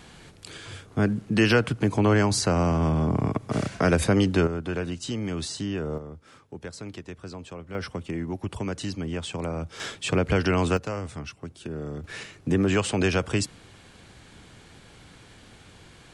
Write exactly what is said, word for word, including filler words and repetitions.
Déjà, toutes mes condoléances à, à la famille de, de la victime, mais aussi euh, aux personnes qui étaient présentes sur la plage. Je crois qu'il y a eu beaucoup de traumatisme hier sur la, sur la plage de Lanzvata. Enfin, je crois que euh, des mesures sont déjà prises.